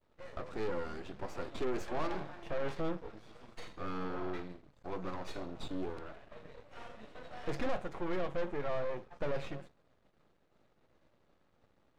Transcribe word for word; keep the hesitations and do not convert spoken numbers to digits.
Après, euh, j'ai pensé à K R S One. K R S One. Euh, on va balancer un petit... Euh... Est-ce que là t'as trouvé en fait et là t'as la chute?